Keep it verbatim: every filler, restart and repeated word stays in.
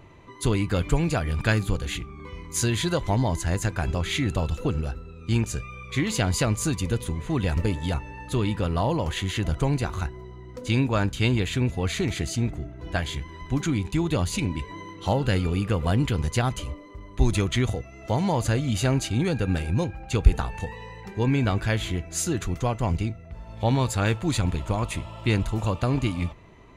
做一个庄稼人该做的事。此时的黄茂才才感到世道的混乱，因此只想像自己的祖父两辈一样，做一个老老实实的庄稼汉。尽管田野生活甚是辛苦，但是不至于丢掉性命，好歹有一个完整的家庭。不久之后，黄茂才一厢情愿的美梦就被打破。国民党开始四处抓壮丁，黄茂才不想被抓去，便投靠当地一